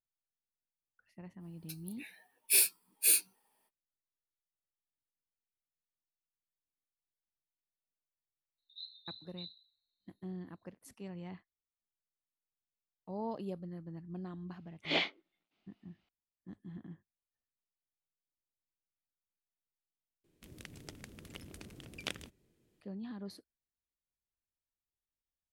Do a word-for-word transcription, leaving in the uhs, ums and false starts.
Coursera sama Udemy. Upgrade, uh, upgrade skill ya. Oh iya benar-benar menambah berarti. Ya. Uh-uh. Uh-uh. Skillnya harus